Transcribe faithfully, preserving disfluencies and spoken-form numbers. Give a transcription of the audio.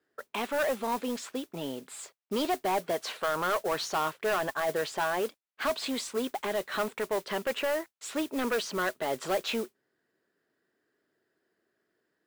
For ever-evolving sleep needs. Need a bed that's firmer or softer on either side? Helps you sleep at a comfortable temperature? Sleep Number smart beds let you